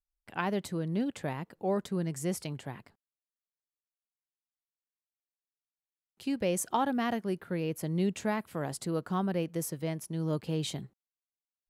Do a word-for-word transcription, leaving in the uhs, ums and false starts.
either to a new track or to an existing track. Cubase automatically creates a new track for us to accommodate this event's new location.